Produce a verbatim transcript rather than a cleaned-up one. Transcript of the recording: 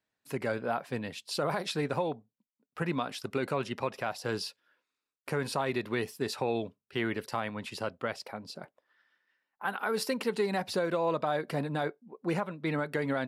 ago that that finished. So actually the whole, pretty much the Blokology podcast has coincided with this whole period of time when she's had breast cancer. And I was thinking of doing an episode all about kind of, now we haven't been going around